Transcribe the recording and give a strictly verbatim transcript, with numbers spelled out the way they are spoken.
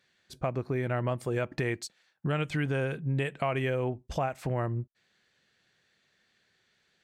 publicly in our monthly updates. Run it through the Knit Audio platform.